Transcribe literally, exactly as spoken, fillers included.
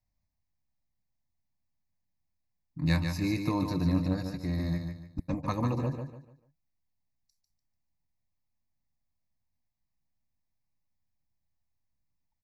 Ya, sí, estuvo entretenido otra vez, así que hagámoslo otra vez.